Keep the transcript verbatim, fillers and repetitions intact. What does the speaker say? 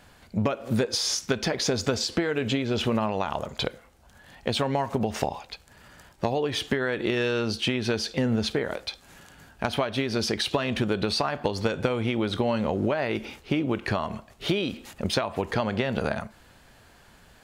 But this, the text says the Spirit of Jesus will not allow them to. It's a remarkable thought. The Holy Spirit is Jesus in the Spirit. That's why Jesus explained to the disciples that though He was going away, He would come. He Himself would come again to them.